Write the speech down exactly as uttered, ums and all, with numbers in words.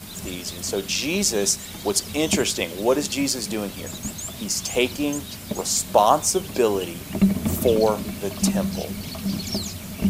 these. And so Jesus, what's interesting, what is Jesus doing here? He's taking responsibility for the temple.